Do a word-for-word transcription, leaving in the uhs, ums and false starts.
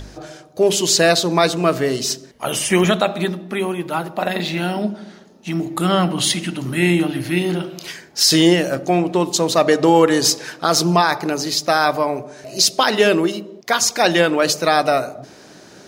com sucesso mais uma vez. O senhor já está pedindo prioridade para a região de Mucambo, Sítio do Meio, Oliveira? Sim, como todos são sabedores, as máquinas estavam espalhando e cascalhando a estrada